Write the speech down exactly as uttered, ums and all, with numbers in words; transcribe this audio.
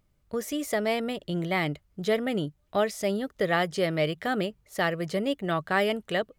उसी समय में इंग्लैंड, जर्मनी और संयुक्त राज्य अमेरिका में सार्वजनिक नौकायन क्लब